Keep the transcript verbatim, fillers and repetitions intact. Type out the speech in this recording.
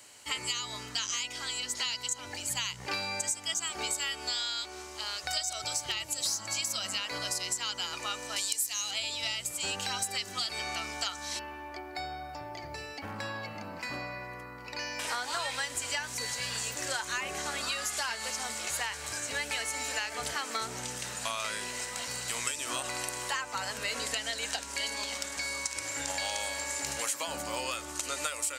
参加我们的 Icon U Star 歌唱比赛。这次歌唱比赛呢，呃，歌手都是来自十几所加州的学校的，包括 U C L A、U S C、Cal State Fullerton 等等。呃，那我们即将组织一个 Icon U Star 歌唱比赛，请问你有兴趣来观看吗？呃，有美女吗？大把的美女在那里等着你。哦，我是帮我朋友问，那那有帅。